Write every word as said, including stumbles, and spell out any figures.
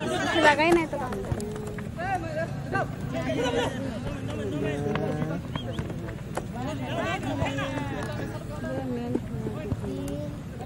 लगाई नाही तर